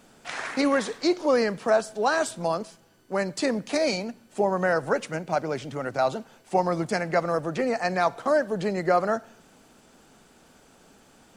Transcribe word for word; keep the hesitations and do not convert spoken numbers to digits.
He was equally impressed last month when Tim Kaine, former mayor of Richmond, population two hundred thousand, former lieutenant governor of Virginia, and now current Virginia governor,